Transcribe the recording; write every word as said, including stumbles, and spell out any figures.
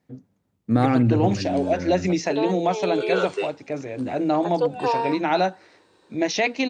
ما بيحط عندهم لهمش اوقات لازم ال يسلموا مثلا كذا في وقت كذا، لان هم بيبقوا شغالين على مشاكل